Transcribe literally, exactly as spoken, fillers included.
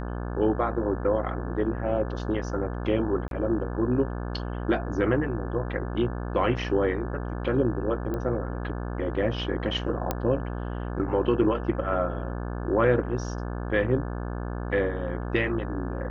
وبعد ما بتدوّر على موديلها، تصنيع سنة كام والكلام ده كلّه، لأ زمان الموضوع كان إيه، ضعيف شوية، أنت بتتكلّم دلوقتي مثلًا على ك كاش كشف الأعطال، الموضوع دلوقتي بقى wireless فاهم، آآ بتعمل